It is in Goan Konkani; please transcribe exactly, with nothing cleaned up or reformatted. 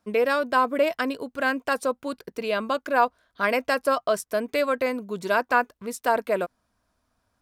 खांडेराव दाभडे आनी उपरांत ताचो पूत त्रियांबक्राव हाणें ताचो अस्तंतेवटेन गुजरातांत विस्तार केलो.